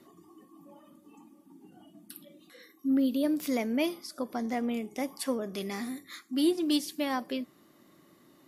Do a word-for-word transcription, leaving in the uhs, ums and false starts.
Medium flame में इसको पंद्रह मिनट तक छोड़ देना है। बीच बीच में आप